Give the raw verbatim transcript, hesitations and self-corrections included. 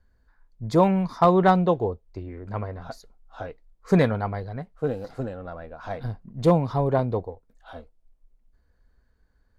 ジョン・ハウランド号っていう名前なんですよ。はい。はい、船の名前がね。船の、船の名前が。はい。ジョン・ハウランド号。はい。